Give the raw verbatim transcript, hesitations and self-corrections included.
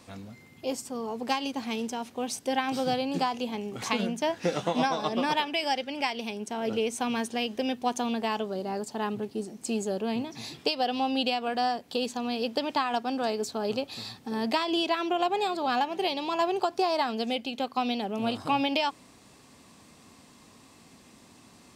यस्तो अब गाली त खाइन्छ अफ कोर्स त्यो राम्रो गरे नि गाली खाइन्छ न नराम्रै गरे पनि गाली खाइन्छ अहिले समाजलाई एकदमै पचाउन गाह्रो भइरहेको छ राम्रो चिजहरू हैन त्यही भएर म मिडियाबाट केही समय एकदमै टाढा पनि रहेको छु अहिले गाली राम्रोलाई पनि आउँछ उहाँलाई मात्रै हैन मलाई पनि कति आइरा हुन्छ मेरो टिकटक कमेन्टहरुमा मैले कमेन्टै